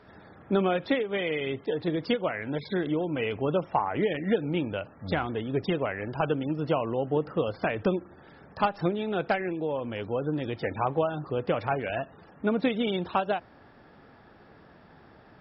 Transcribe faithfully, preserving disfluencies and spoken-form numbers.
那么这位这这个接管人呢，是由美国的法院任命的这样的一个接管人，他的名字叫罗伯特·赛登，他曾经呢担任过美国的那个检察官和调查员。那么最近他在